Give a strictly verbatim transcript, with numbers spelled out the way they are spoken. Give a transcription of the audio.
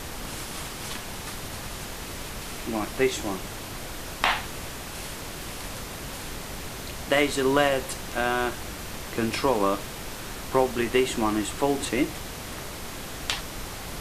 Like this one. There's a L E D uh, controller. Probably this one is faulty.